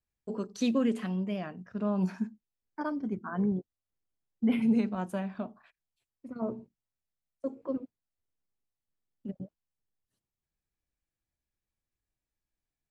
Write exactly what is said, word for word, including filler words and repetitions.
그 기골이 장대한 그런 사람들이 많이. 네네, 맞아요. 그래서 조금. 네.